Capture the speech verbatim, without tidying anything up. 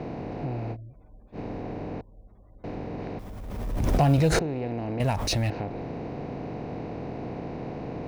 ตอนนี้ก็คือยังนอนไม่หลับใช่ไหมครับ